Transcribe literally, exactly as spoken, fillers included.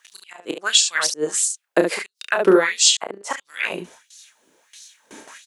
We have English courses, a, a barouche, and temporary.